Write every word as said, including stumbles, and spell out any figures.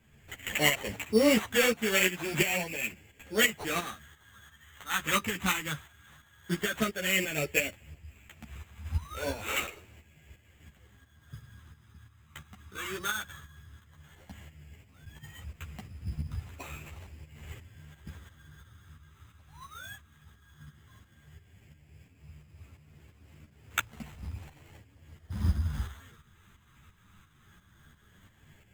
Awesome. Ooh, thank you, ladies and gentlemen. Great job. Okay, Tiger. We've got something aiming out there. Oh. Thank you, Matt.